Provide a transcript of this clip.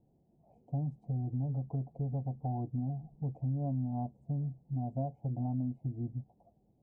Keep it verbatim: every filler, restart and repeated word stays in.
Szczęście jednego krótkiego popołudnia uczyniło mnie obcym na zawsze dla mej siedziby.